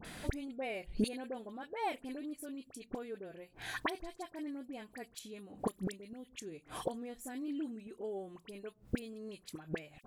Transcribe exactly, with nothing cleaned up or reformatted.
Piny ber, yien odongo maber kendo nyiso ni tipo yudore. Aeto achako aneno dhiang' ka chiemo, koth bende nochwe, omiyo sani lum om kendo piny ng'ich maber.